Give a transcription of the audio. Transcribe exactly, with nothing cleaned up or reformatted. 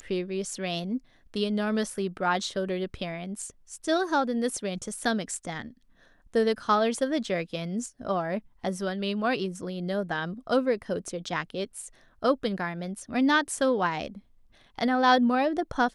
previous reign, the enormously broad-shouldered appearance still held in this reign to some extent, though the collars of the jerkins, or, as one may more easily know them, overcoats or jackets, open garments, were not so wide, and allowed more of the puff